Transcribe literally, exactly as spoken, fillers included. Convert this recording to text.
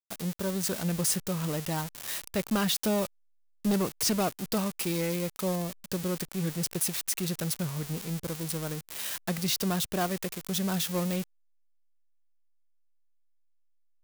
improvizuje, anebo se to hledá, tak máš to, nebo třeba u toho Kie, jako to bylo takový hodně specifický, že tam jsme hodně improvizovali. A když to máš právě tak, jako že máš volnej